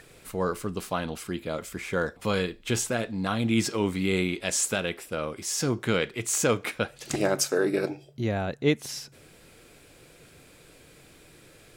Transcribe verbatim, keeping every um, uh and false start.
for for the final freakout for sure. But just that nineties O V A aesthetic though is so good. It's so good. Yeah, it's very good. Yeah, it's